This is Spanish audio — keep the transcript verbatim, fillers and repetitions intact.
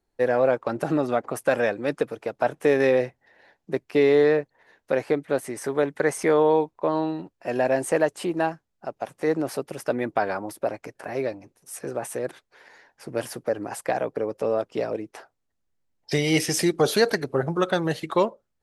ver ahora cuánto nos va a costar realmente, porque aparte de, de que, por ejemplo, si sube el precio con el arancel a China, aparte nosotros también pagamos para que traigan, entonces va a ser súper, súper más caro, creo, todo aquí ahorita. Sí, sí, sí, pues fíjate que por ejemplo acá en México.